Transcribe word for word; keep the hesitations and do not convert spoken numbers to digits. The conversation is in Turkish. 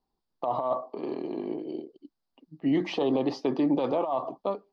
daha e, büyük şeyler istediğinde de rahatlıkla